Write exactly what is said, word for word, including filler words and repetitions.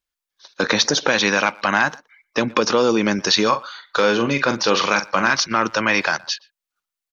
Aquesta espècie de ratpenat té un patró d'alimentació que és únic entre els ratpenats nord-americans.